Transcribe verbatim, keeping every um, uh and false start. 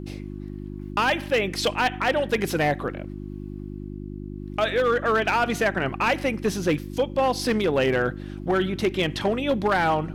I think so. I, I don't think it's an acronym. Uh, or, or an obvious acronym. I think this is a football simulator where you take Antonio Brown,